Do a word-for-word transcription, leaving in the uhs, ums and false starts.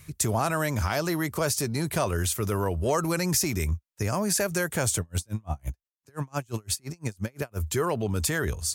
to honoring highly requested new colors for their award-winning seating, they always have their customers in mind. Their modular seating is made out of durable materials